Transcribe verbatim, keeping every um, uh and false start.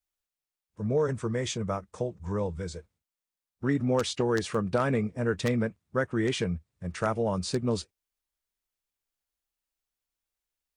For more information about Colt Grill, visit. Read more stories from dining, entertainment, recreation, and travel on Signals.